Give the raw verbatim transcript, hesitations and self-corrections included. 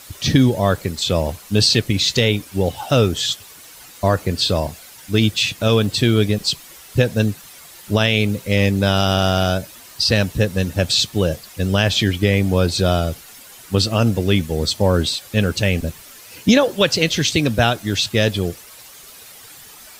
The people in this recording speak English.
to Arkansas. Mississippi State will host Arkansas. Leach oh and two against Pittman. Lane and uh, Sam Pittman have split, and last year's game was uh, was unbelievable as far as entertainment. You know what's interesting about your schedule?